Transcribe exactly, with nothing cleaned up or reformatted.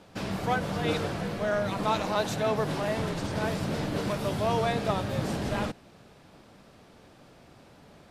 Front plate where I'm not hunched over playing, which is nice, but the low end on this is absolutely